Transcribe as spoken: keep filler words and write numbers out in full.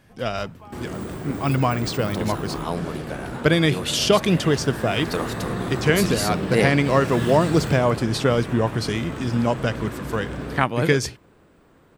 Uh, you know, undermining Australian democracy. But in a shocking twist of fate, it turns out that handing over warrantless power to the Australia's bureaucracy is not that good for freedom. Can't believe because it.